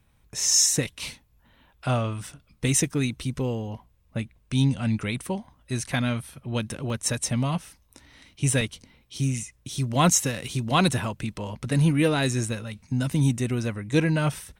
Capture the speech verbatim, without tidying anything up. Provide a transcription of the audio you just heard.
sick of basically people like being ungrateful is kind of what what sets him off. He's like he's he wants to he wanted to help people, but then he realizes that like nothing he did was ever good enough.